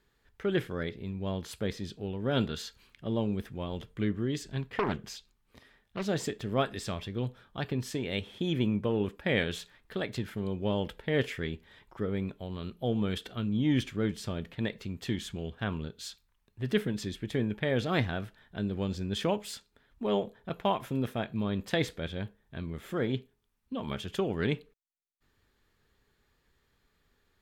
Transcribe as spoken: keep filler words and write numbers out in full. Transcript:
proliferate in wild spaces all around us, along with wild blueberries and currants. As I sit to write this article, I can see a heaving bowl of pears collected from a wild pear tree growing on an almost unused roadside connecting two small hamlets. The differences between the pears I have and the ones in the shops? Well, apart from the fact mine taste better and were free, not much at all really.